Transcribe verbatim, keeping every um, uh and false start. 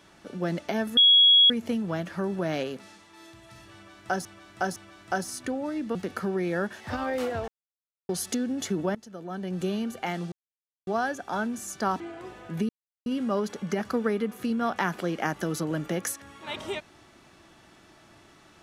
when everything went her way. A, a, a storybook career. How are you? Student who went to the London Games and was unstoppable. The, the most decorated female athlete at those Olympics. I can't